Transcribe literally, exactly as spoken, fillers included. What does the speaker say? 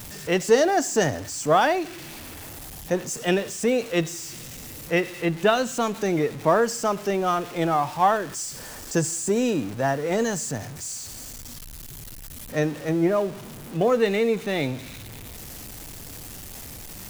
It's innocence, right? It's, and it, see, it's, it, it does something, it bursts something on, in our hearts to see that innocence. And, and you know, more than anything,